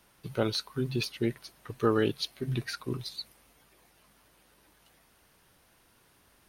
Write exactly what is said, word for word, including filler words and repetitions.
Municipal School District operates public schools.